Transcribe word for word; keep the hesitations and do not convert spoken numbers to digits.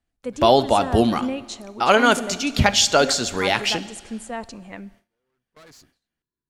Bowled by Bumrah. Nature, I don't know if did you catch Stokes' reaction? Disconcerting him.